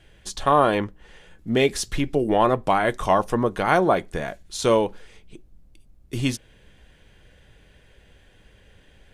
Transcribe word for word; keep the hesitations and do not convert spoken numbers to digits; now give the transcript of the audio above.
time makes people want to buy a car from a guy like that. So he's